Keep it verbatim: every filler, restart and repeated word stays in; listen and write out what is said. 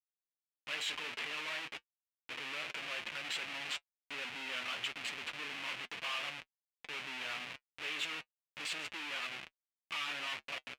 bicycle tail light with the left and right turn signals. We have the, uh, as you can see, the little knob at the bottom for the um, laser. This is the um, on and off button